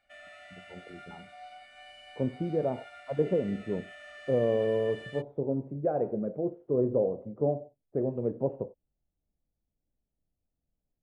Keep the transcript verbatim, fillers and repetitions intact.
Considera, ad esempio, eh, ti posso consigliare come posto esotico, secondo me il posto